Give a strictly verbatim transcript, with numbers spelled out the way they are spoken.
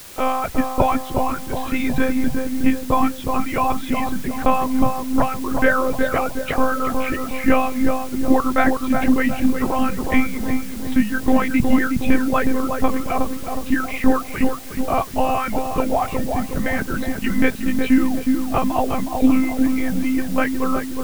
Uh, his thoughts on the season, his thoughts on the offseason to come, Ron Rivera, Scott Turner, Chase Young, the quarterback situation with Ron Payne. So you're going to hear Tim Legler coming up here shortly uh, on the Washington Commanders. If you missed it too, um, I'll include in the Legler